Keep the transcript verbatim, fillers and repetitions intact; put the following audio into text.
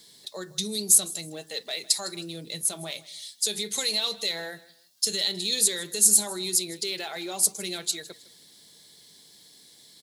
or doing something with it by targeting you in, in some way. So if you're putting out there to the end user, this is how we're using your data. Are you also putting out to your